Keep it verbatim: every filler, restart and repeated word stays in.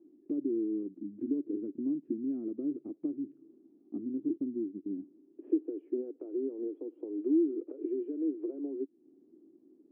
pas de, du Lot exactement, tu es né à la base à Paris, en mille neuf cent soixante-douze, je me souviens. C'est ça, je suis né à Paris en mille neuf cent soixante-douze. J'ai jamais vraiment vécu